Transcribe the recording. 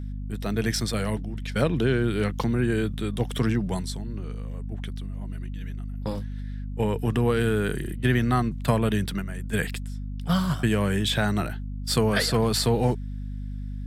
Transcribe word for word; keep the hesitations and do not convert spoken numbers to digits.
Utan det är liksom så här, ja, god kväll. Det är, jag kommer ju doktor Johansson, boken som jag har med mig, grevinnan. Mm. Och, och då, eh, grevinnan talade inte med mig direkt. Ah. För jag är tjänare. Så, så, så och,